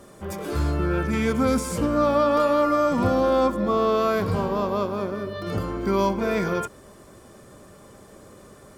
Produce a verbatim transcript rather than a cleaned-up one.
Pity the sorrow of my heart, your way of